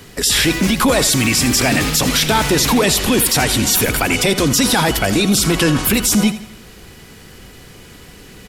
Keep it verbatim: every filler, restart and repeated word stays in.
Es schicken die Q S-Minis ins Rennen. Zum Start des Q S-Prüfzeichens für Qualität und Sicherheit bei Lebensmitteln flitzen die